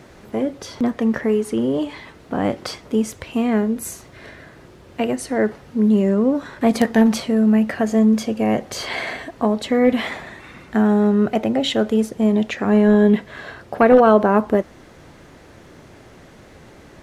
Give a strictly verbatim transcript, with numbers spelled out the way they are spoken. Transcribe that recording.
It nothing crazy, but these pants I guess are new. I took them to my cousin to get altered. Um, I think I showed these in a try on quite a while back, but